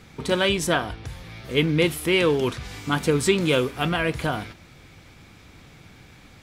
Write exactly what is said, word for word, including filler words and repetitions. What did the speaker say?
Fortaleza. In midfield, Matheusinho America.